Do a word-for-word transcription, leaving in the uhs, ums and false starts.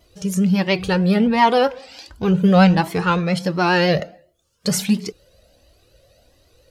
diesen hier reklamieren werde und einen neuen dafür haben möchte, weil das fliegt